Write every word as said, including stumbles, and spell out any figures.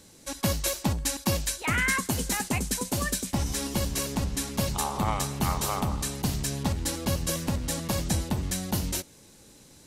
Ja, Finger weg vom Mund. Aha, aha.